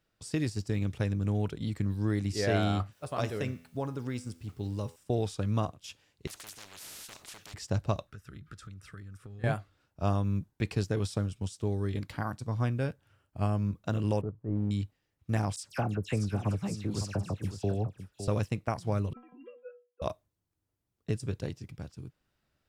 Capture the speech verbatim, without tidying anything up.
Sidious is doing and playing them in order, you can really yeah, see. That's what I'm I doing. think one of the reasons people love four so much is because there was such a big step up between between three and four. Yeah. Um, because there was so much more story and character behind it. Um, and a lot of the now standard things and kind of things was step up in four. So I think that's why a lot of it, but it's a bit dated compared to